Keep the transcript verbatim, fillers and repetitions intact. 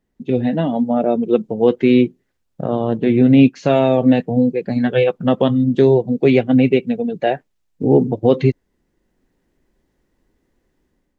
जो है ना हमारा मतलब बहुत ही अ, जो यूनिक सा, मैं कहूँ कि कहीं ना कहीं अपनापन जो हमको यहाँ नहीं देखने को मिलता है, वो बहुत ही